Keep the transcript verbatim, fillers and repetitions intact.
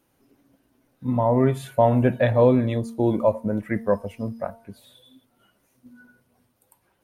Maurice founded a whole new school of military professional practice.